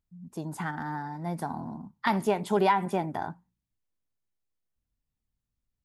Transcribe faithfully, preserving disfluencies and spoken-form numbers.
警察那种案件处理案件的。